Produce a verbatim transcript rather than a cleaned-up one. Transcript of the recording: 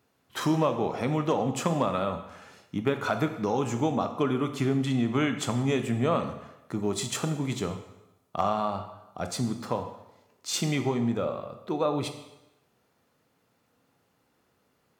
두툼하고 해물도 엄청 많아요. 입에 가득 넣어주고 막걸리로 기름진 입을 정리해주면 그곳이 천국이죠. 아, 아침부터 침이 고입니다. 또 가고 싶...